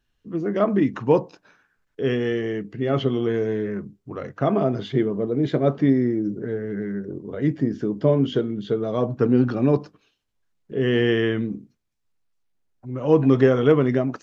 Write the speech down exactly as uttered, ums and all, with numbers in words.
וזה גם בעקבות אה, פנייה של אולי כמה אנשים, אבל אני שמעתי, אה, ראיתי סרטון של, של הרב תמיר גרנות, אה, מאוד נוגע ללב, אני גם